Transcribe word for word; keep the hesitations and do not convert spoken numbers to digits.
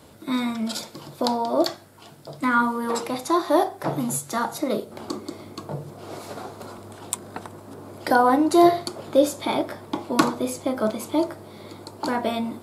and four. Now we'll get our hook and start to loop. Go under this peg, or this peg, or this peg, grabbing